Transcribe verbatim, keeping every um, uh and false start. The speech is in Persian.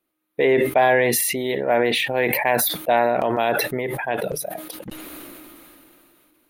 به بررسی روشهای کسب درآمد میپردازد.